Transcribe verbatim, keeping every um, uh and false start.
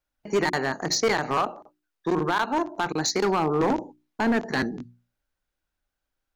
tirada a ser arrop, torbava per la seua olor penetrant.